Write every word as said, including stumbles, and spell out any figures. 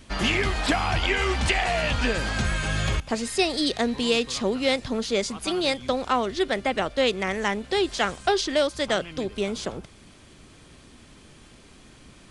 Utah, you did! 他是现役 N B A 球员，同时也是今年冬奥日本代表队男篮队长，二十六岁的渡边雄太。